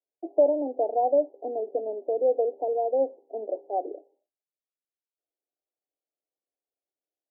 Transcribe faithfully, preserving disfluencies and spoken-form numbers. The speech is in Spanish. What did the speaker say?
fueron enterrados en el cementerio del Salvador, en Rosario.